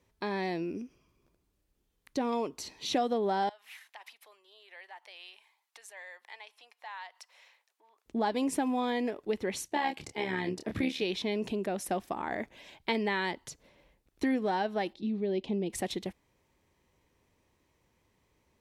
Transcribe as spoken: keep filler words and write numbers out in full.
um, don't show the love that people need or that they deserve. And I think that loving someone with respect and appreciation can go so far, and that through love, like, you really can make such a difference.